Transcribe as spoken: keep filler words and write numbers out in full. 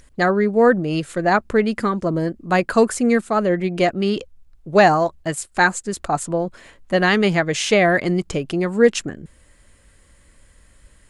Now reward me for that pretty compliment by coaxing your father to get me well as fast as possible, that I may have a share in the taking of Richmond."